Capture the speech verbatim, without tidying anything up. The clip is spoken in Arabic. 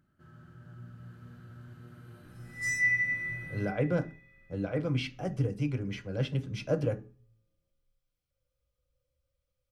اللعيبه اللعيبه مش قادره تجري، مش ملاش نفس، مش قادره.